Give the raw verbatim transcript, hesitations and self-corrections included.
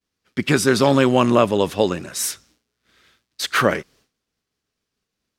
Because there's only one level of holiness. It's Christ.